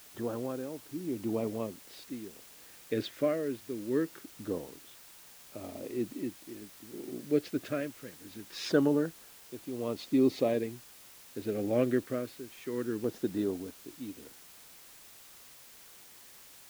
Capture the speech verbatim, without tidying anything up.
Do I want L P or do I want steel? As far as the work goes, uh, it, it, it, what's the time frame? Is it similar if you want steel siding? Is it a longer process, shorter? What's the deal with either?